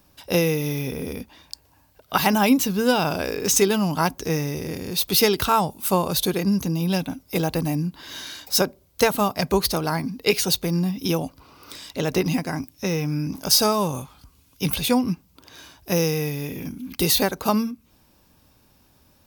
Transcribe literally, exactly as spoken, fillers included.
Øh, og han har indtil videre stillet nogle ret øh, specielle krav for at støtte enten den ene eller den anden. Så derfor er bogstavlejen ekstra spændende i år, eller den her gang. Øh, og så inflationen. Øh, det er svært at komme